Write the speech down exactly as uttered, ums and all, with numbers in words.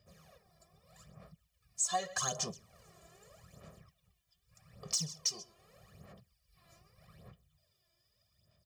살가죽, 죽죽.